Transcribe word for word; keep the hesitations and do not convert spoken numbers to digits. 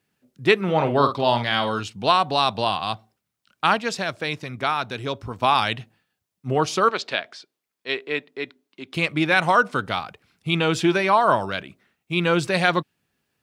didn't want to work long hours, blah, blah, blah. I just have faith in God that he'll provide more service techs. It, it, it, it can't be that hard for God. He knows who they are already. He knows they have a